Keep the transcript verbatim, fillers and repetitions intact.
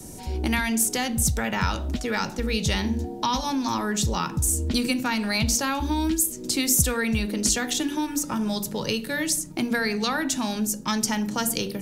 and are instead spread out throughout the region, all on large lots. You can find ranch-style homes, two-story new construction homes on multiple acres, and very large homes on ten plus acres.